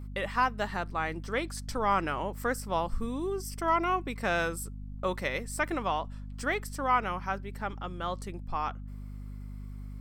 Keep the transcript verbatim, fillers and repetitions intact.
it had the headline, Drake's Toronto. First of all, who's Toronto? Because, okay. Second of all, Drake's Toronto has become a melting pot.